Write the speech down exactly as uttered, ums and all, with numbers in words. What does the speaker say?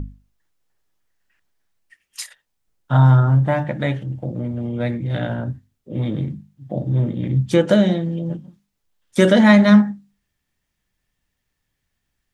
À, ra cái đây cũng cũng gần à, cũng, cũng chưa tới chưa tới hai năm.